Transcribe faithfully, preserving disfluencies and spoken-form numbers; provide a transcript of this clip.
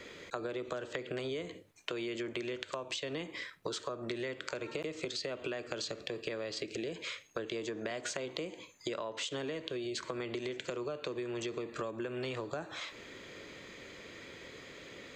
अगर ये परफेक्ट नहीं है तो ये जो डिलीट का ऑप्शन है उसको आप डिलीट करके फिर से अप्लाई कर सकते हो केवाईसी के लिए। बट ये जो बैक साइट है ये ऑप्शनल है, तो ये इसको मैं डिलीट करूँगा तो भी मुझे कोई प्रॉब्लम नहीं होगा।